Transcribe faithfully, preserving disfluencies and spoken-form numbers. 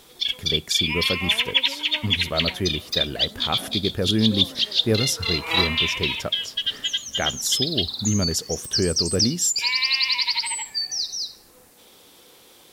Quecksilber vergiftet. Und es war natürlich der Leibhaftige persönlich, der das Requiem bestellt hat. Ganz so, wie man es oft hört oder liest.